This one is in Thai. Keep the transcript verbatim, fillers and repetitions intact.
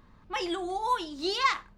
ไม่รู้เหี้ย